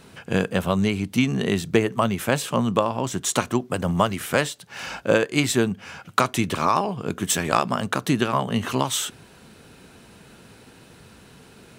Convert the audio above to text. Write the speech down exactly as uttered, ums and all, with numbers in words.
Uh, en van negentien is bij het manifest van het Bauhaus, het start ook met een manifest, uh, is een kathedraal, je kunt zeggen ja, maar een kathedraal in glas.